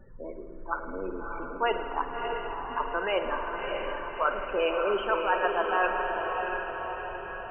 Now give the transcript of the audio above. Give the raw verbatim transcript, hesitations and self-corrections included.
del dos mil cincuenta, más o menos, porque ellos van a tratar